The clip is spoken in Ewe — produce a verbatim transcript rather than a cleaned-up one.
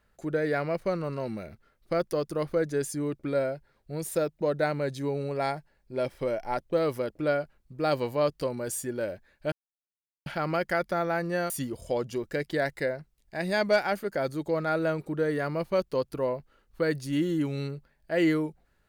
ku ɖe yame ƒe nɔnɔme ƒe tɔtrɔ ƒe dzesiwo kple ŋusẽkpɔɖeamedziwo ŋu la le ƒe akpe eve kple blaeve-vɔ-etɔ̃ me si le xexea me katã la nye si xɔ dzo kekeake. Ehiã be Afrika dukɔwo nalé ŋku ɖe yame ƒe tɔtrɔ ƒe dziyiyi ŋu eye